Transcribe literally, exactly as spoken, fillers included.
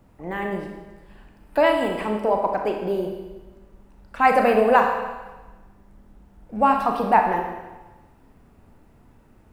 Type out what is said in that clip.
หน้านี่ก็ยังเห็นทำตัวปกติดีใครจะไปรู้ล่ะว่าเขาคิดแบบนั้น